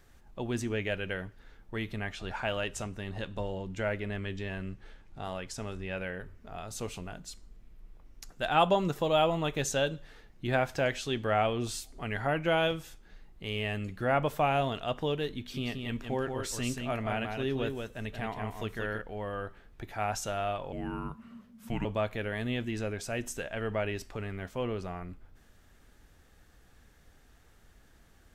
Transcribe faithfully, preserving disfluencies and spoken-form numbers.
a WYSIWYG editor where you can actually highlight something, hit bold, drag an image in, uh, like some of the other uh, social nets. The album, the photo album, like I said, you have to actually browse on your hard drive and grab a file and upload it. You can't, you can't import, import or sync, sync automatically, automatically with, with an account, an account on Flickr, Flickr or Picasa or PhotoBucket or any of these other sites that everybody is putting their photos on.